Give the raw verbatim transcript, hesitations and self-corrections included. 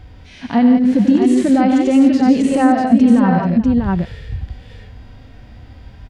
Ein Verdienst vielleicht denkt, wie ist da die Lage? Die Lage.